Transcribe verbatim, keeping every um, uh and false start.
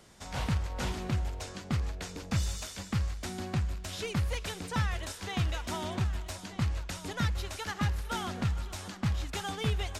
Tired of staying at home. Tonight she's gonna have fun. She's gonna leave it